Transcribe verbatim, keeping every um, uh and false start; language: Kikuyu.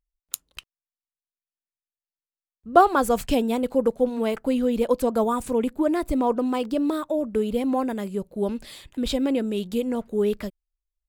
Bomas of Kenya ni kundu kumwe kuihuire utonga wa bururi kuona ati maundu maingi ma unduire monanagio kuo na micemanio mingi no kuika